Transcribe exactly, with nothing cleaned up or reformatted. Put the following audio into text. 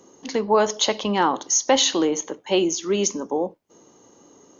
Definitely worth checking out, especially if the pay is reasonable.